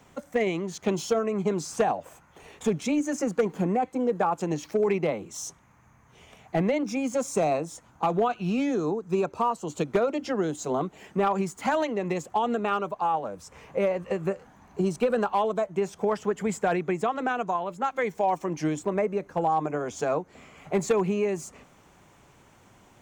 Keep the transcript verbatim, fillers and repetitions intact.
things concerning himself. So Jesus has been connecting the dots in this forty days. And then Jesus says, I want you, the apostles, to go to Jerusalem. Now, he's telling them this on the Mount of Olives. Uh, the, he's given the Olivet Discourse, which we studied, but he's on the Mount of Olives, not very far from Jerusalem, maybe a kilometer or so. And so he is